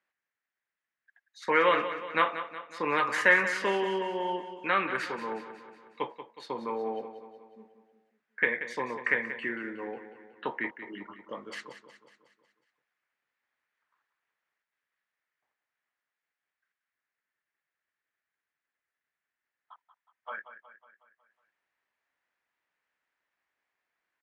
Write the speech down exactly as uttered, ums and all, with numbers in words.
それは、なそのなんか戦争なんでそのとそのけその研究のトピックになったんですか？はい。